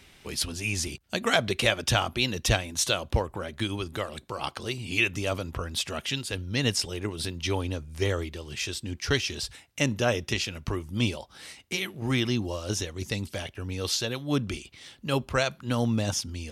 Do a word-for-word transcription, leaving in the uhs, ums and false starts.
Choice was easy. I grabbed a cavatappi, an Italian-style pork ragu with garlic broccoli, heated the oven per instructions, and minutes later was enjoying a very delicious, nutritious, and dietitian-approved meal. It really was everything Factor Meals said it would be. No prep, no mess meal.